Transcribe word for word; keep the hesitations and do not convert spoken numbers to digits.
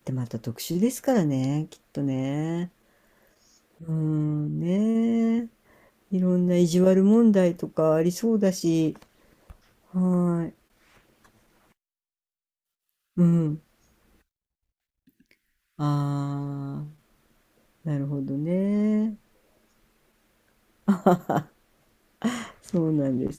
でまた特殊ですからね、きっとね。うーん、ねえ。いろんな意地悪問題とかありそうだし、はーい。うん。ああ、なるほどね。あはは、そうなんです